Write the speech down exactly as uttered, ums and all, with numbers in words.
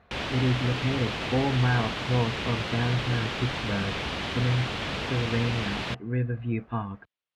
It is located four miles north of downtown Pittsburgh, Pennsylvania at Riverview Park.